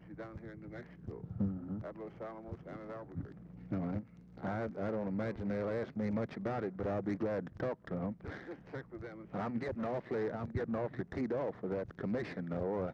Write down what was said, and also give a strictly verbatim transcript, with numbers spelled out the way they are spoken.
down here in New Mexico, mm-hmm. at Los Alamos and at Albuquerque. All right. I, I don't imagine they'll ask me much about it, but I'll be glad to talk to them. Just, just check with them. And I'm getting awfully, I'm getting awfully teed off with that commission, though. Uh,